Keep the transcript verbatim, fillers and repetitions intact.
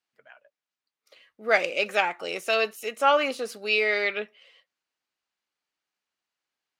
about it. Right, exactly. So it's it's all these just weird